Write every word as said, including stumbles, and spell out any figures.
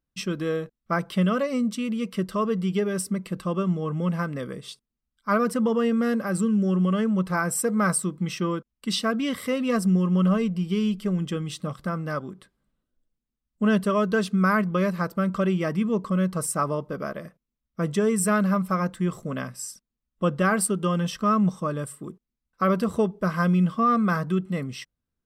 شده و کنار انجیل یک کتاب دیگه به اسم کتاب مرمون هم نوشت. البته بابای من از اون مرمونای متعصب محسوب میشد که شبیه خیلی از مرمونهای دیگه‌ای که اونجا میشناختم نبود. اون اعتقاد داشت مرد باید حتما کار یدی بکنه تا ثواب ببره و جای زن هم فقط توی خونه است. با درس و دانشگاه هم مخالف بود. البته خب به همینها هم محدود نمیشه.